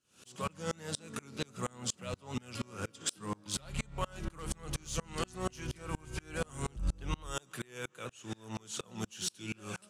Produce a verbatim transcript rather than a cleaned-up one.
Сколько незакрытых ран спрятал между этих строк. Закипает кровь, но ты со мной, значит я рву вперед. Ты моя крия, капсула, мой самый чистый лед.